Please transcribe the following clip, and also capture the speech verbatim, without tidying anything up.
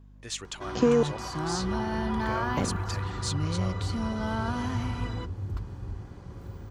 This retirement goes on. Girl must be taking some time.